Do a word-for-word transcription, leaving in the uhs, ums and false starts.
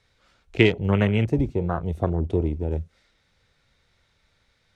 che non è niente di che, ma mi fa molto ridere.